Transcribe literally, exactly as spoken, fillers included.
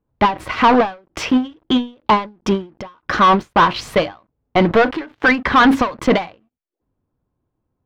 That's hello, T E N D dot com slash sale. And book your free consult today.